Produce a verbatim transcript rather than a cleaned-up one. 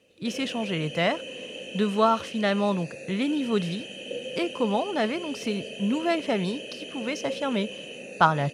Il s'est changé les terres, de voir finalement donc les niveaux de vie et comment on avait donc ces nouvelles familles qui pouvaient s'affirmer par la